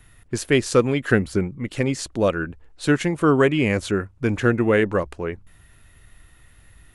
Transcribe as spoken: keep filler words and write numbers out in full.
His face suddenly crimsoned. McKinney spluttered, searching for a ready answer, then turned away abruptly.